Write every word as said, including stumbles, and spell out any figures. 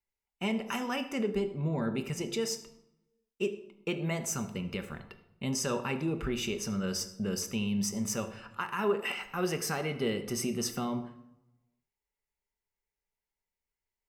And I liked it a bit more because it just, it it meant something different. And so I do appreciate some of those those themes. And so I, I, w- I was excited to, to see this film.